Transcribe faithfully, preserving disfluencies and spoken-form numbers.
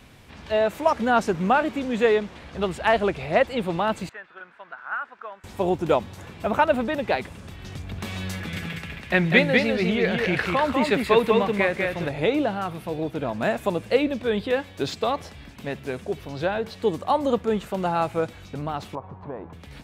Uh, vlak naast het Maritiem Museum. En dat is eigenlijk het informatiecentrum van de havenkant van Rotterdam. En we gaan even binnen kijken. En binnen, en binnen zien we hier een gigantische, gigantische fotomaquette van de hele haven van Rotterdam. Hè? Van het ene puntje, de stad, met de Kop van Zuid, tot het andere puntje van de haven, de Maasvlakte twee.